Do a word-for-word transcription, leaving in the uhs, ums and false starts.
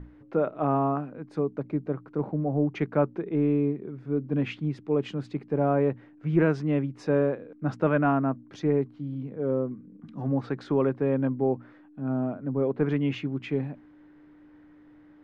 a co taky trochu mohou čekat i v dnešní společnosti, která je výrazně více nastavená na přijetí eh, homosexuality nebo, eh, nebo je otevřenější vůči